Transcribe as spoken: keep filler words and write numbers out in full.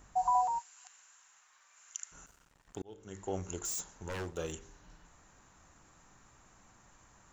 плотный комплекс валдай